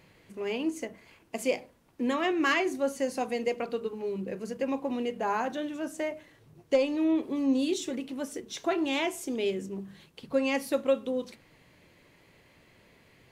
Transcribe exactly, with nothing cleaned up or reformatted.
Influência, assim, não é mais você só vender para todo mundo, é você ter uma comunidade onde você tem um, um nicho ali que você te conhece mesmo, que conhece o seu produto.